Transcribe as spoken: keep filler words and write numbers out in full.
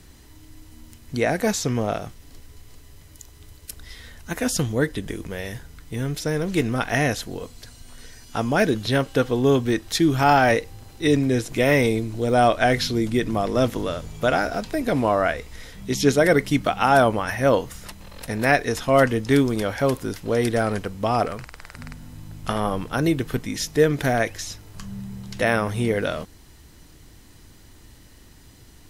yeah, I got some, uh, I got some work to do, man. You know what I'm saying? I'm getting my ass whooped. I might have jumped up a little bit too high in this game without actually getting my level up. But I, I think I'm alright. It's just I got to keep an eye on my health. And that is hard to do when your health is way down at the bottom. Um, I need to put these stim packs down here though.